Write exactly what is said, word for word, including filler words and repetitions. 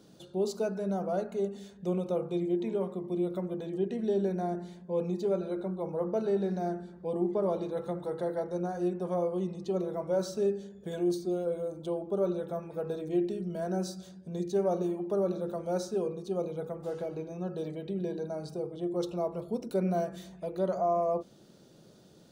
Suppose कर देना Y के दोनों तरफ डेरिवेटिव रख के पूरी रकम का डेरिवेटिव ले लेना है और नीचे वाली रकम का मुरब्बा ले लेना है और ऊपर वाली रकम का क्या कर देना है, एक दफ़ा वही नीचे वाली रकम वैसे, फिर उस जो ऊपर वाली रकम का डेरिवेटिव माइनस नीचे वाली ऊपर वाली रकम वैसे और नीचे वाली रकम का क्या ले लेना, डेरिवेटिव ले लेना। इस तरह ये क्वेश्चन आपने खुद करना है। अगर आप